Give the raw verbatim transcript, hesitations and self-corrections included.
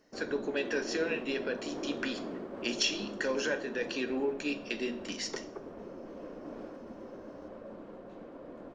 documentazione di epatiti B e C causate da chirurghi e dentisti.